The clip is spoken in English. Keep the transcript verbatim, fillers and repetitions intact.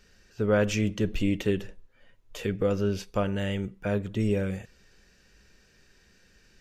The Raju deputed two brothers by name Bhagdeo.